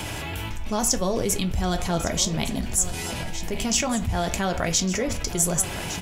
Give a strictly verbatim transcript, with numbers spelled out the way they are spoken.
Last of all is impeller calibration maintenance. The Kestrel impeller calibration drift is less